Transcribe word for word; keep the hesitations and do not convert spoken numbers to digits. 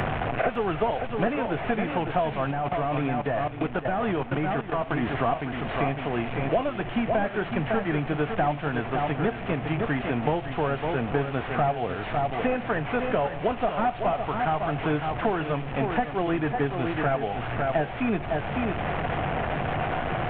As a result, many of the city's hotels are now drowning in debt, with the value of major properties dropping substantially. One of the key factors contributing to this downturn is the significant decrease in both tourists and business travelers. San Francisco, once a hotspot for conferences, tourism, and tech-related business travel, has seen its